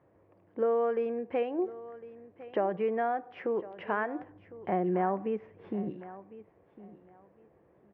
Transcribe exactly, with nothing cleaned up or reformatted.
Loh Lik Peng, Georgette Chen, and Mavis Hee.